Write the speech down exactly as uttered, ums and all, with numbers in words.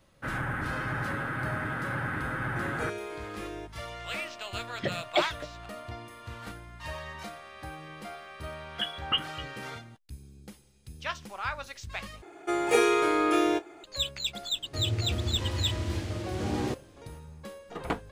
Please deliver the box. Just what I was expecting.